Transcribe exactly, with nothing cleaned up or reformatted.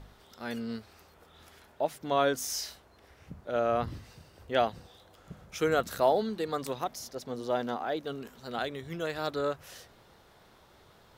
Ein oftmals äh, ja, schöner Traum, den man so hat, dass man so seine, eigenen, seine eigene Hühnerherde